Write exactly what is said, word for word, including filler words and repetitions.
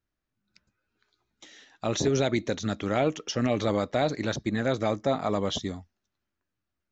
Els seus hàbitats naturals són els avetars i les pinedes d'alta elevació.